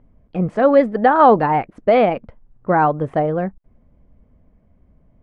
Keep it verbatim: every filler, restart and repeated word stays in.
"And so is the dog, I expect," growled the sailor.